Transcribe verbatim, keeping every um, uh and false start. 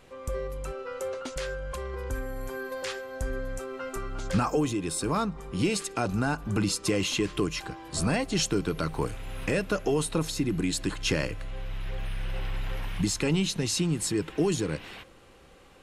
На озере Сыван есть одна блестящая точка. Знаете, что это такое? Это остров серебристых чаек. Бесконечно синий цвет озера